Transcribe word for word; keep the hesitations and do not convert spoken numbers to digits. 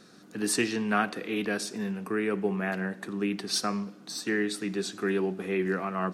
A decision not to aid us in an agreeable manner could lead to some seriously disagreeable behavior on our